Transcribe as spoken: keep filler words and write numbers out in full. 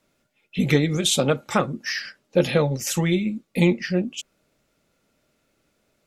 He gave the son a pouch that held three ancient